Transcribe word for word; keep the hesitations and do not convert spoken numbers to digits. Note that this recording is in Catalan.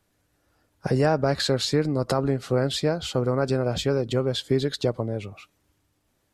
Allà va exercir notable influència sobre una generació de joves físics japonesos.